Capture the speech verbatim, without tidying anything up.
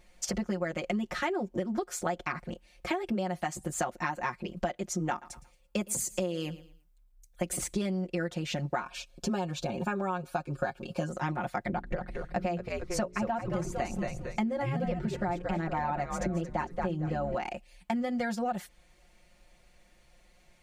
It's typically where they, and they kind of, it looks like acne, kind of like manifests itself as acne, but it's not. It's a like skin irritation rash, to my understanding. If I'm wrong, fucking correct me, because I'm not a fucking doctor. Okay? okay. So, so I got so this thing, thing, and then I had to get prescribed antibiotics to make that thing go away. And then there's a lot of